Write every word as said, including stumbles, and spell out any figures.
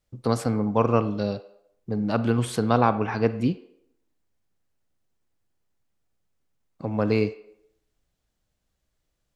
كنت مثلا من بره ال... من قبل نص الملعب والحاجات دي. امال ايه؟